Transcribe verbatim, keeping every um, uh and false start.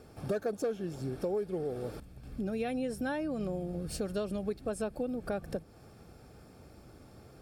До конца жизни, того и другого. Ну, я не знаю, но все же должно быть по закону как-то.